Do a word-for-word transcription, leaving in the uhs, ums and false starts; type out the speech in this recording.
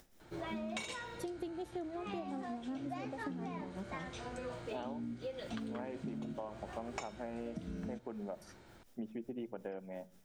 จริงๆพี่คิวไม่ต้องเปลี่ยนอะไรแล้วนะพี่คิวก็ชนะอยู่นะคะแล้วไม่สิคุณตองผมต้องทำให้ให้คุณแบบมีชีวิตที่ดีกว่าเดิมไง